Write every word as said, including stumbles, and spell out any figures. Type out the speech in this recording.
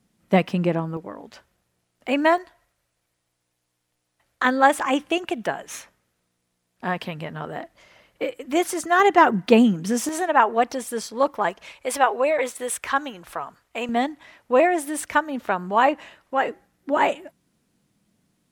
that can get on the world. Amen? Unless I think it does. I can't get all that. It, this is not about games. This isn't about what does this look like. It's about where is this coming from. Amen? Where is this coming from? Why, why, why,